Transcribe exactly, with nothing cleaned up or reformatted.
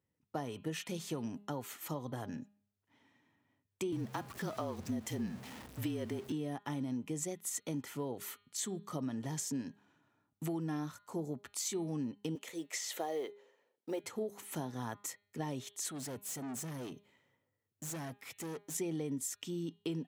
bei Bestechung auffordern. Den Abgeordneten werde er einen Gesetzentwurf zukommen lassen, wonach Korruption im Kriegsfall mit Hochverrat gleichzusetzen sei, sagte Selenskyj in